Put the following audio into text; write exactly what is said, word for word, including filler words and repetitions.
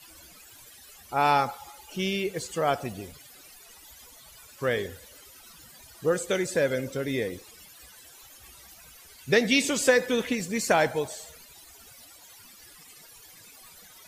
Uh, key strategy, prayer. Verse thirty-seven, thirty-eight. Then Jesus said to his disciples,